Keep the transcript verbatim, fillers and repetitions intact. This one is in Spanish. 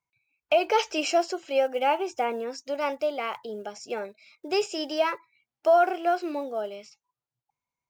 El castillo sufrió graves daños durante la invasión de Siria por los mongoles.